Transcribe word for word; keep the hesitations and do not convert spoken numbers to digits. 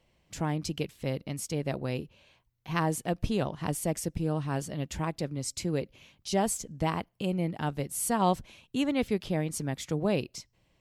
trying to get fit and stay that way has appeal, has sex appeal, has an attractiveness to it. Just that in and of itself, even if you're carrying some extra weight.